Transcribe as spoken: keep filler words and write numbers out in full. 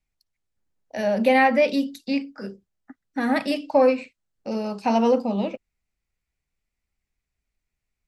Ee, genelde ilk ilk Aha, ilk koy e, kalabalık olur.